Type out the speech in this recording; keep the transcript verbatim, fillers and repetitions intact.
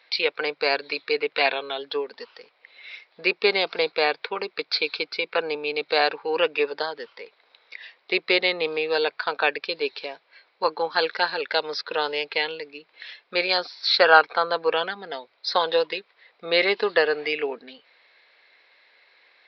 ਜੀ ਆਪਣੇ ਪੈਰ ਦੀਪੇ ਦੇ ਪੈਰਾਂ ਨਾਲ ਜੋੜ ਦਿੱਤੇ। ਦੀਪੇ ਨੇ ਆਪਣੇ ਪੈਰ ਥੋੜ੍ਹੇ ਪਿੱਛੇ ਖਿੱਚੇ, ਪਰ ਨਿੰਮੀ ਨੇ ਪੈਰ ਹੋਰ ਅੱਗੇ ਵਧਾ ਦਿੱਤੇ। ਦੀਪੇ ਨੇ ਨਿੰਮੀ ਵੱਲ ਅੱਖਾਂ ਕੱਢ ਕੇ ਦੇਖਿਆ। ਉਹ ਅੱਗੋਂ ਹਲਕਾ ਹਲਕਾ ਮੁਸਕਰਾਉਂਦਿਆਂ ਕਹਿਣ ਲੱਗੀ, ਮੇਰੀਆਂ ਸ਼ਰਾਰਤਾਂ ਦਾ ਬੁਰਾ ਨਾ ਮਨਾਓ। ਸੌਂ ਜਾਓ ਦੀਪ, ਮੇਰੇ ਤੋਂ ਡਰਨ ਦੀ ਲੋੜ ਨਹੀਂ।